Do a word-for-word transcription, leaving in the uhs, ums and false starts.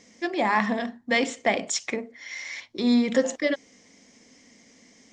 Gambiarra da estética. E tô te esperando.